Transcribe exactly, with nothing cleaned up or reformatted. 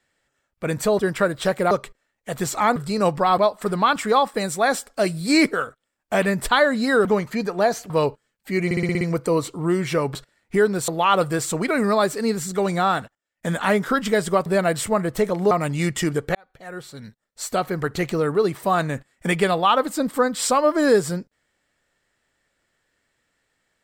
But until they're trying to check it out, look at this on of Dino Bravo. Well, for the Montreal fans, last a year, an entire year of going feud that last Bravo feuding with those Rougeaubes. Hearing this, a lot of this, so we don't even realize any of this is going on. And I encourage you guys to go out there, and I just wanted to take a look on YouTube, the Pat Patterson stuff in particular, really fun. And again, a lot of it's in French, some of it isn't.